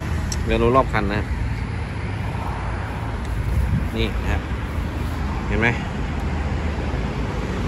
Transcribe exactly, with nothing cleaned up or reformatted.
เดี๋ยวดูรอบคันนะนี่นะครับเห็นไหม